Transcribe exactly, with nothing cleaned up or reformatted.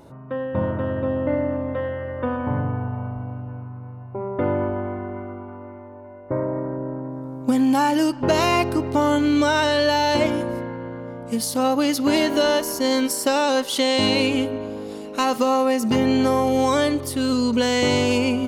When I look back upon my life, it's always with a sense of shame. I've always been the one to blame.